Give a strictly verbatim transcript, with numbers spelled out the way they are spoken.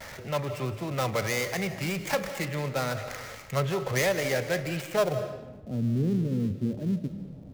number two two number any D cap chejunda Naju Koya the D star